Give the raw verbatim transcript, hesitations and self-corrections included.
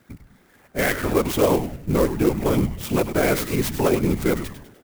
Air Calypso, North Dublin, Slippaskis, Bladen, Fifth.